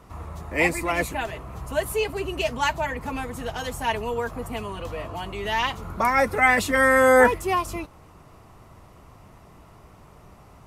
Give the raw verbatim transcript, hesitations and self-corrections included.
And Everybody's slash coming. So let's see if we can get Blackwater to come over to the other side, and we'll work with him a little bit. Want to do that? Bye, Thrasher. Bye, Thrasher.